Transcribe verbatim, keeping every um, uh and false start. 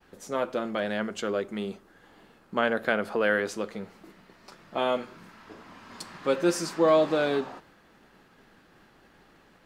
It's not done by an amateur like me. Mine are kind of hilarious looking. Um, but this is where all the